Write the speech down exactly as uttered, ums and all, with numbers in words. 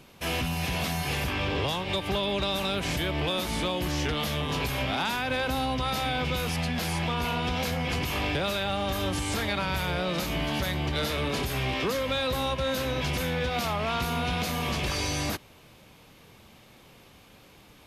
Long afloat on a shipless ocean, I did all my best to smile, till your singing eyes and fingers drew me love into your eyes.